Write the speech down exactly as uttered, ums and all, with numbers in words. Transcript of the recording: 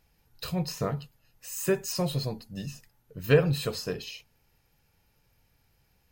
trente-cinq, sept cent soixante-dix Vern-sur-Seiche